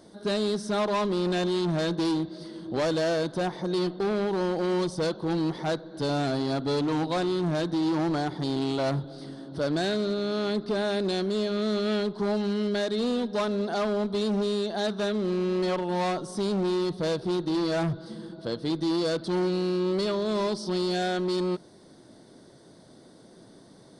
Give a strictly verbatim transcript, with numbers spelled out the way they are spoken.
استيسر من الهدي ولا تحلقوا رؤوسكم حتى يبلغ الهدي محله فمن كان منكم مريضا أو به أذى من رأسه ففدية ففدية من صيام